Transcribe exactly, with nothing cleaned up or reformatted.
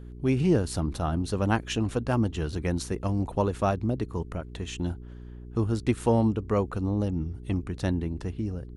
We hear sometimes of an action for damages against the unqualified medical practitioner who has deformed a broken limb in pretending to heal it.